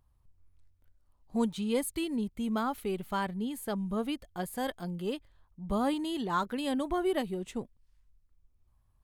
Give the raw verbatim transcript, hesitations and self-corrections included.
હું જી.એસ.ટી. નીતિમાં ફેરફારની સંભવિત અસર અંગે ભયની લાગણી અનુભવી રહ્યો છું.